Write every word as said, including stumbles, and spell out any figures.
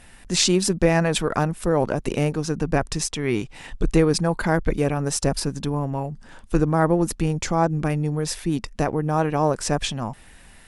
The sheaves of banners were unfurled at the angles of the baptistery, but there was no carpet yet on the steps of the Duomo, for the marble was being trodden by numerous feet that were not at all exceptional.